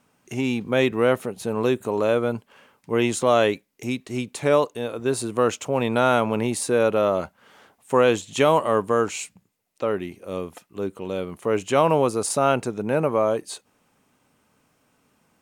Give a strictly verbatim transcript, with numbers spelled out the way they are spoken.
he made reference in Luke eleven where he's like, he he tell uh, this is verse twenty-nine when he said, uh, for as Jonah, or verse thirty of Luke eleven, for as Jonah was assigned to the Ninevites,